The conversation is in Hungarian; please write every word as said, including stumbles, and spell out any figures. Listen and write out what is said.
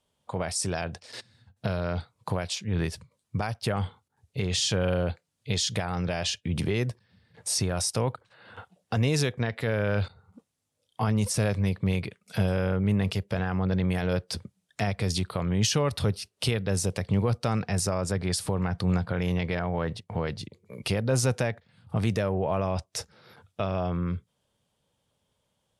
Kovács Szilárd, Kovács Judit bátyja, és, és Gál András ügyvéd. Sziasztok! A nézőknek annyit szeretnék még mindenképpen elmondani, mielőtt elkezdjük a műsort, hogy kérdezzetek nyugodtan, ez az egész formátumnak a lényege, hogy, hogy kérdezzetek. A videó alatt um,